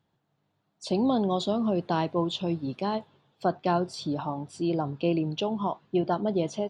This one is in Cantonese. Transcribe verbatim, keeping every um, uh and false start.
請問我想去大埔翠怡街佛教慈航志林紀念中學，要搭乜嘢車程